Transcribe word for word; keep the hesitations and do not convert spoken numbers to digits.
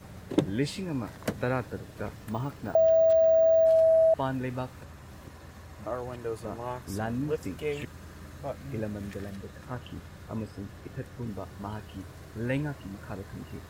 ꯂꯤꯁꯤꯡ ꯑꯃ ꯇꯔꯥꯇꯔꯨꯛꯇ ꯃꯍꯥꯛꯅ ꯄꯥꯟꯂꯩꯕꯥꯛꯇ ꯂꯥꯟꯃꯤꯁꯤꯡ ꯏꯂꯃꯟ ꯗꯂꯟꯗ ꯊꯥꯈꯤ ꯑꯃꯁꯨꯡ ꯏꯊꯠ ꯄꯨꯝꯕ ꯃꯍꯥꯛꯀꯤ ꯂꯩꯉꯥꯛꯀꯤ ꯃꯈꯥꯗ ꯊꯝꯈꯤ꯫